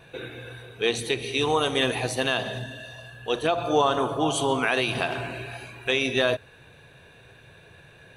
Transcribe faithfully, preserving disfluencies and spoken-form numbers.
ويستكثرون من الحسنات وتقوى نفوسهم عليها، فإذا